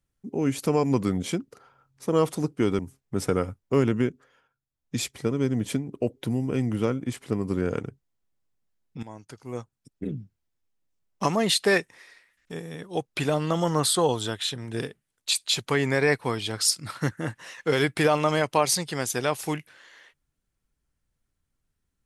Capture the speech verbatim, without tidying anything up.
O işi tamamladığın için sana haftalık bir ödeme mesela. Öyle bir iş planı benim için optimum en güzel iş planıdır yani. Mantıklı. Ama işte e, o planlama nasıl olacak şimdi? Ç- çıpayı nereye koyacaksın? Öyle bir planlama yaparsın ki mesela full